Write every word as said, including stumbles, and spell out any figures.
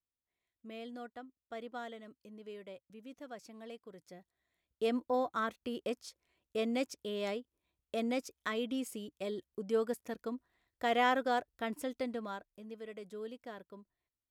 മേൽനോട്ടം, പരിപാലനം എന്നിവയുടെ വിവിധ വശങ്ങളെക്കുറിച്ച് M O R T H, N H A I, N H I D C L ഉദ്യോഗസ്ഥർക്കും കരാറുകാർ, കൺസൾട്ടന്റുമാർ എന്നിവരുടെ ജോലിക്കാർക്കും